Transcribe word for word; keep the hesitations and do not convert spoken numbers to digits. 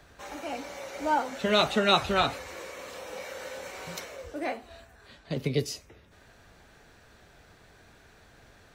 Okay, low. Turn it off, turn it off, turn it off. Okay. I think it's...